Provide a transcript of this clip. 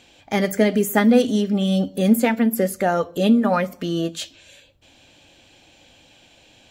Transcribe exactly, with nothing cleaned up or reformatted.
And it's going to be Sunday evening in San Francisco, in North Beach.